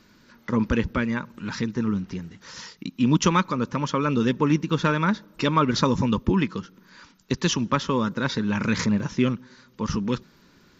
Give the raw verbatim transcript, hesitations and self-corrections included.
romper España, la gente no lo entiende. Y, y mucho más cuando estamos hablando de políticos, además, que han malversado fondos públicos. Este es un paso atrás en la regeneración, por supuesto,